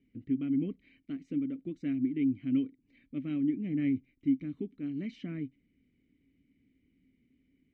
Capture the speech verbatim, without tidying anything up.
thứ ba mươi mốt tại sân vận động quốc gia Mỹ Đình, Hà Nội. Và vào những ngày này thì ca khúc Let's Shine